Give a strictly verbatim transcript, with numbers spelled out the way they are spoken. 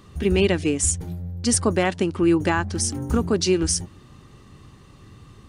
Primeira vez. Descoberta incluiu gatos, crocodilos,